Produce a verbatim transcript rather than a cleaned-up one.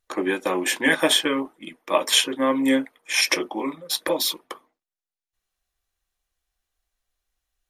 Kobieta uśmiecha się i patrzy na mnie w szczególny sposób.